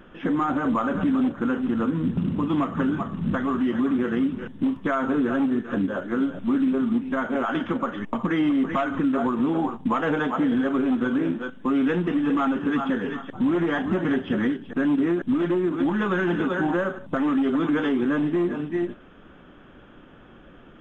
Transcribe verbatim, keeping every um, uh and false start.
நிச்சயமாக வடக்கிலும் கிழக்கிலும் பொதுமக்கள் தங்களுடைய வீடுகளை முற்றாக இழந்திருக்கின்றார்கள். வீடுகள் முற்றாக அழிக்கப்பட்டது. அப்படி பார்க்கின்ற பொழுது வடகிழக்கில் நிலவுகின்றது ஒரு இரண்டு விதமான பிரச்சனை. வீடு அற்ற பிரச்சனை. ரெண்டு, வீடு உள்ளவர்களுக்கு கூட தங்களுடைய வீடுகளை இழந்து